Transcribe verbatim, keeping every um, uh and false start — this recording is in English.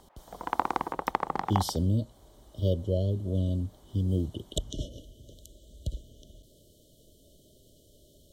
The cement had dried when he moved it.